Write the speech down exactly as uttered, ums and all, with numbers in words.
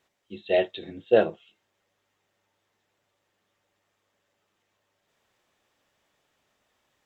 he said to himself.